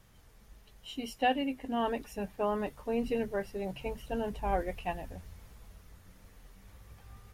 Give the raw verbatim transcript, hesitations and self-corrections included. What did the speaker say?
She studied economics and film at Queen's University in Kingston, Ontario, Canada.